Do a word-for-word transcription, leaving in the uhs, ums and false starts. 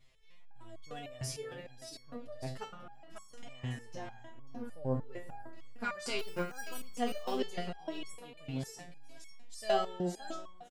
uh, joining us here as a couple, and uh, we'll move forward with our conversation. But first, let me tell you all the different ways that you can listen. So,